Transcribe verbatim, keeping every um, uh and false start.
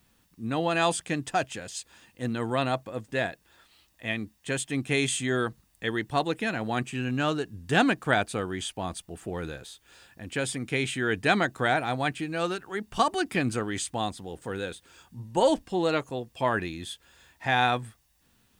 no one else can touch us in the run-up of debt. And just in case you're a Republican, I want you to know that Democrats are responsible for this. And just in case you're a Democrat, I want you to know that Republicans are responsible for this. Both political parties have